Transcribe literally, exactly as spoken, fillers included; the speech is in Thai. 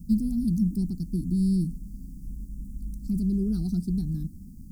นี่ก็ยังเห็นทำตัวปกติดีใครจะไปรู้หรอว่าเขาคิดแบบนั้น